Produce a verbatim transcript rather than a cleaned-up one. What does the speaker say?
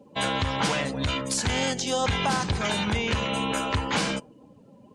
when you turned your back on me.